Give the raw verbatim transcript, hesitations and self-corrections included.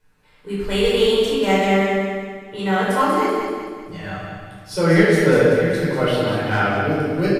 We played a game together. You know, it's all good. Yeah. So here's the here's the question I have with with